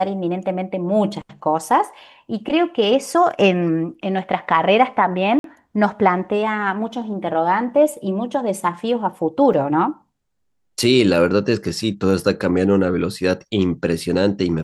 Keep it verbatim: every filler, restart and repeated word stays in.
inminentemente muchas cosas y creo que eso en, en nuestras carreras también nos plantea muchos interrogantes y muchos desafíos a futuro, ¿no? Sí, la verdad es que sí, todo está cambiando a una velocidad impresionante y me